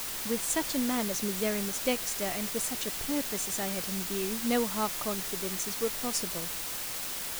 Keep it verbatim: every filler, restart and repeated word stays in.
With such a man as Miserrimus Dexter, and with such a purpose as I had in view, no half-confidences were possible.